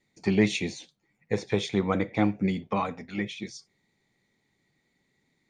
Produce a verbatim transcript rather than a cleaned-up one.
delicious, especially when accompanied by the delicious